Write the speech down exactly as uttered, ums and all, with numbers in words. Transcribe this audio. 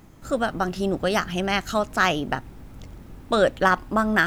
คือแบบบางทีหนูก็อยากให้แม่เข้าใจแบบเปิดรับบ้างนะ